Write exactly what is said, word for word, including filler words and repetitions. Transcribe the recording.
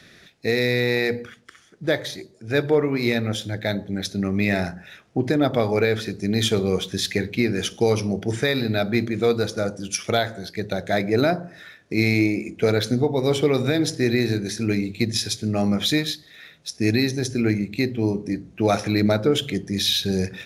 Ε, εντάξει, δεν μπορεί η Ένωση να κάνει την αστυνομία ούτε να απαγορεύσει την είσοδο στις κερκίδες κόσμου που θέλει να μπει πηδώντας τους φράχτες και τα κάγκελα. Η, το ερασιτεχνικό ποδόσφαιρο δεν στηρίζεται στη λογική της αστυνόμευσης, στηρίζεται στη λογική του, του αθλήματος και της,